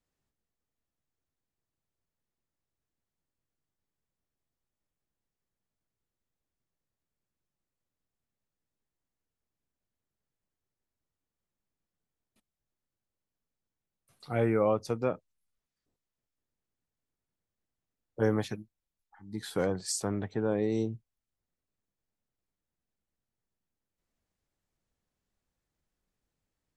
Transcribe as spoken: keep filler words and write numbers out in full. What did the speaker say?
ايوه اه تصدق. طيب مش هد- هديك سؤال، استنى كده ايه.